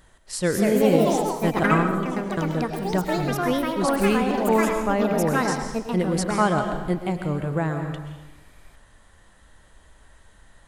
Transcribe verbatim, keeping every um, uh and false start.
Certain it is that the omnipotent document was breathed forth by a voice, and it was caught up and echoed around.